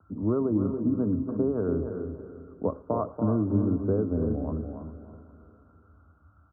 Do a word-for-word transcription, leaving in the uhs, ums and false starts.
really even cares what Fox News even says anymore.